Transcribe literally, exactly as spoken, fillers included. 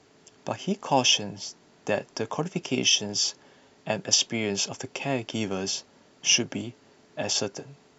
but he cautions that the qualifications and experience of the caregivers should be ascertained